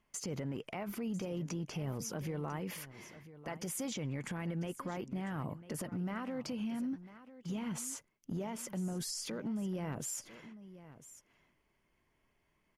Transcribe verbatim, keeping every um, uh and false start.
in the everyday details of your life, that decision you're trying to make right now, does it matter to him? Yes, yes, and most certainly yes.